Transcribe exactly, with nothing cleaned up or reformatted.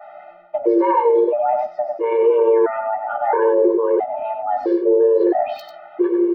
Instead, he lists as a man hanging around with other unemployed and aimless losers.